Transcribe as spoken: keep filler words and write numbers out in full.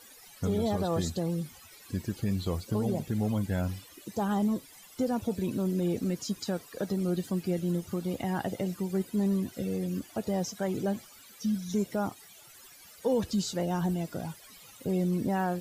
Det er der også stadig. Det, det findes også. Det, oh, må, ja. det må man gerne. Der er nogle, det, der er problemet med, med TikTok, og den måde, det fungerer lige nu på, det er, at algoritmen øh, og deres regler, de ligger... Åh, oh, de er svære at have med at gøre. Øh, jeg